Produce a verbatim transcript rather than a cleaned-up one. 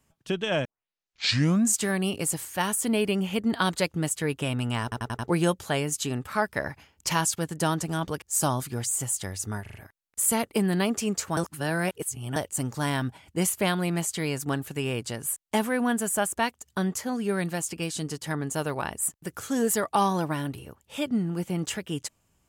today. June's Journey is a fascinating hidden object mystery gaming app where you'll play as June Parker, tasked with the daunting obligation to solve your sister's murder. Set in the nineteen twenties, it's glitz and glam, this family mystery is one for the ages. Everyone's a suspect until your investigation determines otherwise. The clues are all around you, hidden within tricky... T-